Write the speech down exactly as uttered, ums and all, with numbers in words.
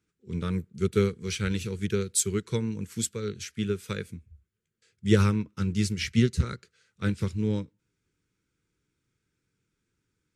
Und dann wird er wahrscheinlich auch wieder zurückkommen und Fußballspiele pfeifen. Wir haben an diesem Spieltag einfach nur